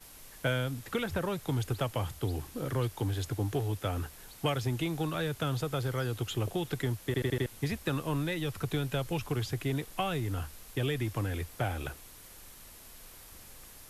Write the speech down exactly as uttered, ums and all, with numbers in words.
Kyllä sitä roikkumista tapahtuu, roikkumisesta kun puhutaan. Varsinkin kun ajetaan sataisen rajoituksella kuusikymmentä, niin sitten on ne, jotka työntää puskurissa kiinni aina ja ledipaneelit päällä.